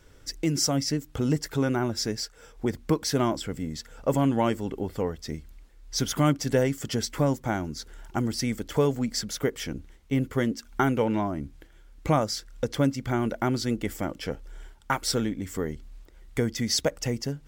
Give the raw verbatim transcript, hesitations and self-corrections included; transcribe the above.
incisive political analysis with books and arts reviews of unrivalled authority. Subscribe today for just twelve pounds and receive a twelve-week subscription in print and online, plus a twenty pounds Amazon gift voucher, absolutely free. Go to spectator